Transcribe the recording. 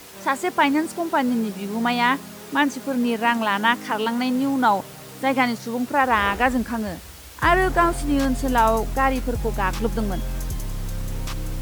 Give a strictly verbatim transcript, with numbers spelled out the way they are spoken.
सासे finance कम्पानिनि बिगुमाया मानसिफोरनि रां लाना खारलांनायनि उनाव जायगानि सुबुंफ्रा रागा जोंखाङो आरो गावसिनि ओनसोलाव गारिफोरखौ गाग्लोबदोंमोन।